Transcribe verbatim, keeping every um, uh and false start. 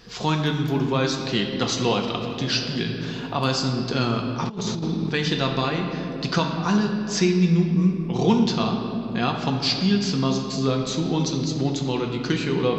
Freundinnen, wo du weißt, okay, das läuft einfach, die spielen. Aber es sind äh, ab und zu welche dabei, die kommen alle zehn Minuten runter, ja, vom Spielzimmer sozusagen zu uns ins Wohnzimmer oder die Küche oder